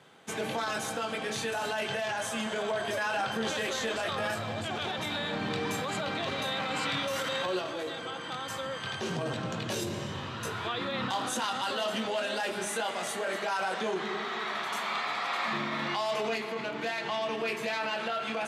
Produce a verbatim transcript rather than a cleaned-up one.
Defined stomach and shit, I like that. I see you been working out, I appreciate shit like that. What's up, Candyland? I see you over there. Hold up, wait. My concert. Hold up. Why you ain't on top, I love you more than life itself, I swear to God I do. All the way from the back, all the way down, I love you. I